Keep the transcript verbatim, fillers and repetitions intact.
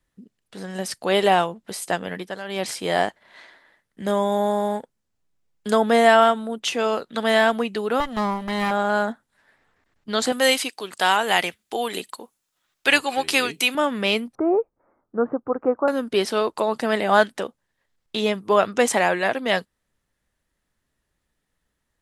pues en la escuela o pues también ahorita en la universidad, no, no me daba mucho, no me daba muy duro, no me daba, no se me dificultaba hablar en público. Pero Ok. como que últimamente, no sé por qué cuando empiezo, como que me levanto y em- voy a empezar a hablar, me da